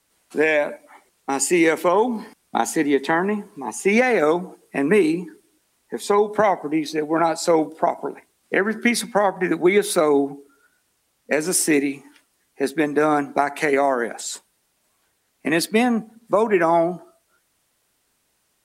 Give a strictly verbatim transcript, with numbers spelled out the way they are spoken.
that my C F O, my city attorney, my C A O, and me have sold properties that were not sold properly. Every piece of property that we have sold as a city has been done by K R S. And it's been voted on